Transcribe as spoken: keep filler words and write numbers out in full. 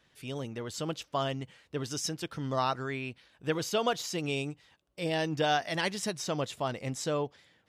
feeling. There was so much fun. There was a sense of camaraderie. There was so much singing, and uh, and I just had so much fun. And so